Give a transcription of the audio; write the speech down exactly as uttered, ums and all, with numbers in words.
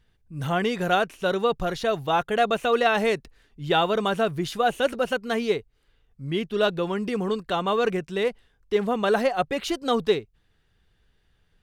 न्हाणीघरात सर्व फरशा वाकड्या बसवल्या आहेत यावर माझा विश्वासच बसत नाहीये! मी तुला गवंडी म्हणून कामावर घेतले तेव्हा मला हे अपेक्षित नव्हते.